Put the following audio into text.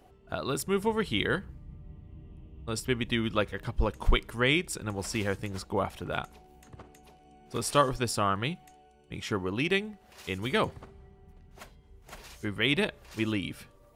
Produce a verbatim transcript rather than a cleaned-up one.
Uh, let's move over here. Let's maybe do like a couple of quick raids, and then we'll see how things go after that. So let's start with this army. Make sure we're leading. In we go. We raid it, we leave.